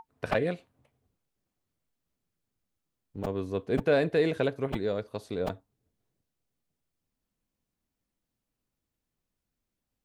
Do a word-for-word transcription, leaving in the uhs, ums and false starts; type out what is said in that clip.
تخيل. ما بالظبط، انت انت ايه اللي خلاك تروح للاي اي، تخصص الاي اي؟